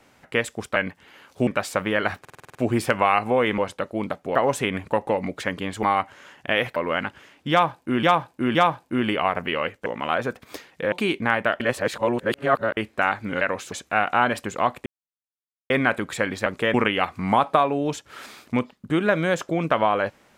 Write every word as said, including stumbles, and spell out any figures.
keskustan tässä vielä puhisevaa voimoista kuntapuolta, osin kokoomuksenkin sumaa ehkä alueena, ja, yl, ja, yl, ja yliarvioi suomalaiset. Toki näitä yleisöiskoluja riittää myös äänestysakti ennätyksellisen kurja mataluus, mutta kyllä myös kuntavaaleet